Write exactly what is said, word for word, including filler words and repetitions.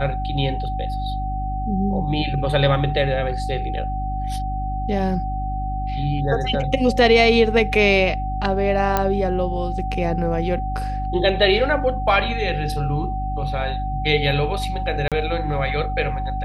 quinientos pesos. Uh-huh. O mil, o sea, le va a meter a veces el dinero. Ya. Y la neta, ¿te gustaría ir de que a ver a Villalobos, de que a Nueva York? Me encantaría ir a una boat party de Resolute. O sea, Villalobos sí me encantaría verlo en Nueva York, pero me encantaría